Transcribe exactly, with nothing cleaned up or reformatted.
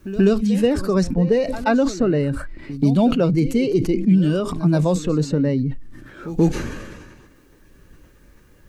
L'heure d'hiver correspondait à l'heure solaire, et donc l'heure d'été était une heure en avance sur le soleil. Au